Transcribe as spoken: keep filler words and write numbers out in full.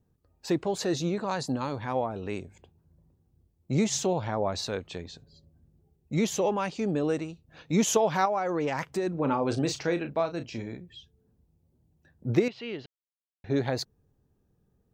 See, Paul says, you guys know how I lived. You saw how I served Jesus. You saw my humility. You saw how I reacted when I was mistreated by the Jews. This is who has